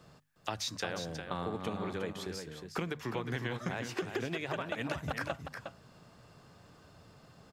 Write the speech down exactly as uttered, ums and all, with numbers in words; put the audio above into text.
아 진짜요? 아, 진짜요? 아, 고급 정보를 제가 입수했어요. 그런데 불 건네면 아, 그런 얘기 하면 안 된다니까.